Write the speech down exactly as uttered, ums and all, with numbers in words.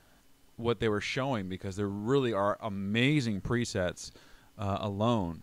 what they were showing, because there really are amazing presets uh, alone.